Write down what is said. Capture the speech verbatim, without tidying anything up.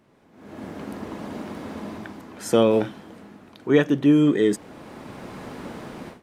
So what we have to do is